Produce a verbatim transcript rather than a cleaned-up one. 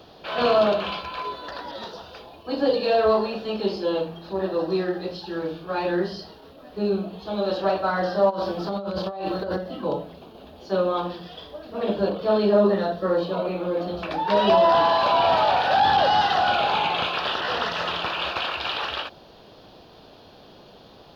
Uh, we put together what we think is a sort of a weird mixture of writers, who some of us write by ourselves and some of us write with other people. So um, we're going to put Kelly Hogan up first. Y'all give her attention. Kelly Hogan.